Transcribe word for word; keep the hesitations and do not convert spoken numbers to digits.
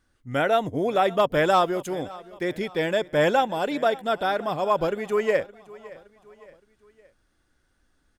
Madam, હું લાઈનમાં પહેલા આવ્યો છું, તેથી તેણે પહેલા મારી બાઇકના ટાયરમાં હવા ભરવી જોઈએ.